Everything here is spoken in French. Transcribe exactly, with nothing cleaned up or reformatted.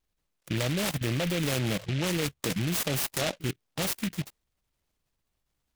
La mère de Madeleine, Ouellette Michalska, est institutrice.